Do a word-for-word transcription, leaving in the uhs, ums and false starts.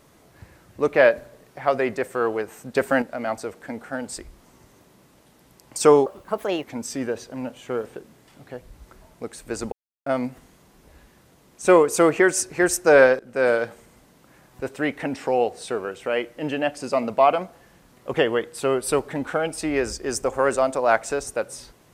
look at how they differ with different amounts of concurrency. So hopefully you can see this. I'm not sure if it okay looks visible. Um, so so here's here's the the the three control servers, right? Nginx is on the bottom. Okay, wait. So so concurrency is is the horizontal axis. That's